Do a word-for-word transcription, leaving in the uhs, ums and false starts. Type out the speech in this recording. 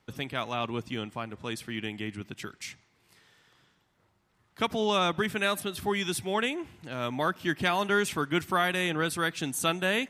to think out loud with you and find a place for you to engage with the church. A couple uh, brief announcements for you this morning. Uh, mark your calendars for Good Friday and Resurrection Sunday.